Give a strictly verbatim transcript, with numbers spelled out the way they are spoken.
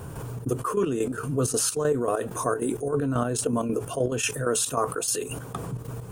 The Kulig was a sleigh ride party organized among the Polish aristocracy.